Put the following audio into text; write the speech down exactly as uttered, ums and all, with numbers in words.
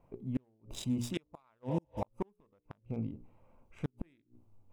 有体系化、容易好搜索的产品里，是最